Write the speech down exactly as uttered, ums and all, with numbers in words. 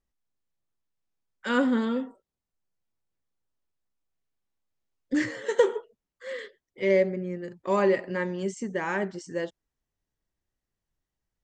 Aham. É, menina. Olha, na minha cidade, cidade